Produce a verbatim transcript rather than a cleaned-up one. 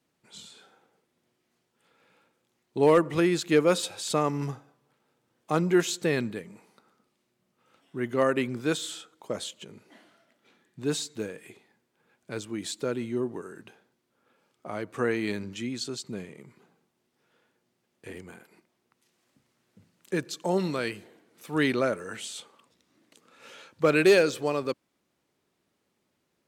Lord, please give us some understanding regarding this question this day as we study your word. I pray in Jesus' name. Amen. It's only three letters, but it is one of the